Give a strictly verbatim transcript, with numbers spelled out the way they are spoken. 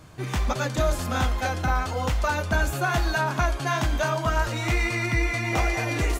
Maka-Diyos, makatao, patas sa lahat ng gawain.